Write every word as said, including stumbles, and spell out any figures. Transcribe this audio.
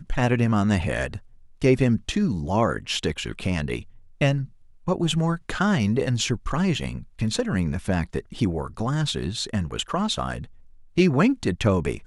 patted him on the head, gave him two large sticks of candy, and, what was more kind and surprising, considering the fact that he wore glasses and was cross-eyed, he winked at Toby